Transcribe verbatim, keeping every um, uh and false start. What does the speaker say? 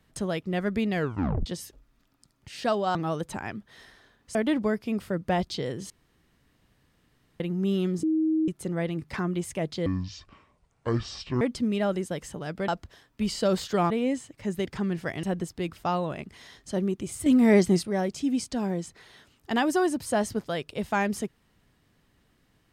to like never be nervous, just show up all the time. Started working for Betches, writing memes and writing comedy sketches. I started to meet all these like celebrities, be so strong because they'd come in for and had this big following. So I'd meet these singers and these reality T V stars, and I was always obsessed with like if I'm